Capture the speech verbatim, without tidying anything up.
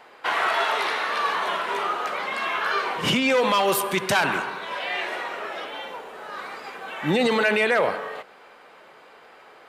hiyo mahospitali. Nyinyi mnanielewa?